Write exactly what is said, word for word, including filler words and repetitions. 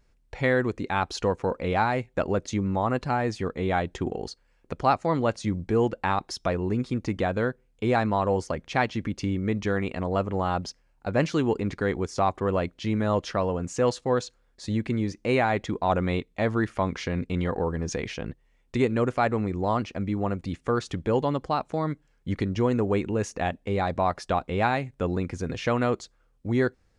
paired with the App Store for A I that lets you monetize your A I tools. The platform lets you build apps by linking together A I models like ChatGPT, Midjourney, and Eleven Labs. Eventually will integrate with software like Gmail, Trello, and Salesforce, so you can use A I to automate every function in your organization. To get notified when we launch and be one of the first to build on the platform, you can join the waitlist at A I box dot A I. The link is in the show notes. We are